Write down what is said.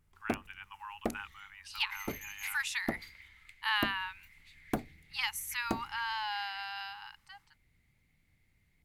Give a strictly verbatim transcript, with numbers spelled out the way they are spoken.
grounded in the world of that movie somehow. Yeah, yeah, yeah. For sure. Um, yes, so, uh...